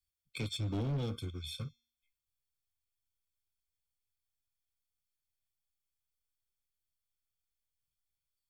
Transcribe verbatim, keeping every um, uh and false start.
걔 지금 뭐 들고 있어?